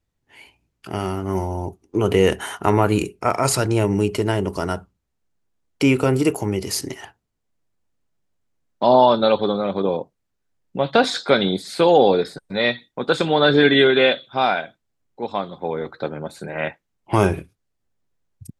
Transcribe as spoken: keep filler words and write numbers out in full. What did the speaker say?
あの、ので、あまり、あ、朝には向いてないのかなっていう感じで米ですね。ああ、なるほど、なるほど。まあ確かにそうですね。私も同じ理由で、はい。ご飯の方をよく食べますね。はい。